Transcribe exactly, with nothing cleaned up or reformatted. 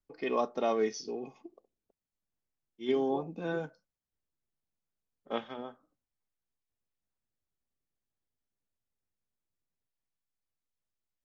Que lo atravesó. ¿Qué onda? Ajá.